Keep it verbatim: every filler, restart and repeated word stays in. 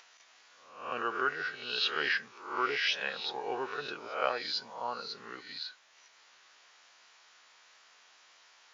Under British administration, British stamps were overprinted with values in annas and rupees.